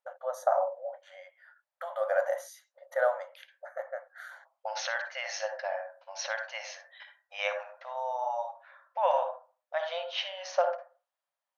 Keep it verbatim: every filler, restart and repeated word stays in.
a tua saúde, tudo agradece, literalmente. Com certeza, cara, com certeza. E é muito. Pô, a gente só